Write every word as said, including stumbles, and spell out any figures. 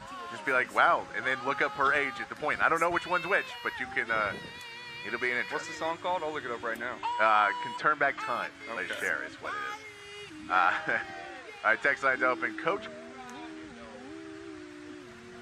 Just be like, wow, and then look up her age at the point. I don't know which one's which, but you can, uh, it'll be an interesting. What's the song called? I'll look it up right now. Uh, Can Turn Back Time by okay. Cher is what it is. Uh, all right, text line's open. Coach